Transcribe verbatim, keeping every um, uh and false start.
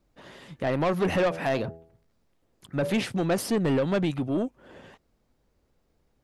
يعني مارفل حلوه في حاجه، مفيش ممثل من اللي هما بيجيبوه